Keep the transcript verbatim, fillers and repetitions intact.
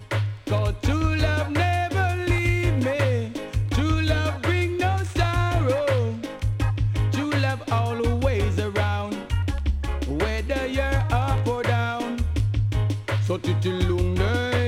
'Cause true love never leave me. True love bring no sorrow. True love always around, whether you're up or down. So titulunga.